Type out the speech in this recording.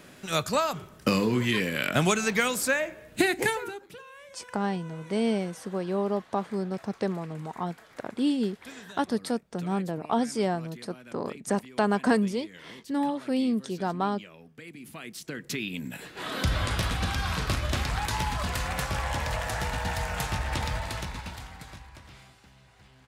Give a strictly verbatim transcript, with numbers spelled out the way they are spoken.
to a club. Oh yeah. And what do the girls say? Here comes the play. 近いのですごいヨーロッパ風の建物もあったり、あとちょっとなんだろう、アジアのちょっと雑多な感じの雰囲気がまあ。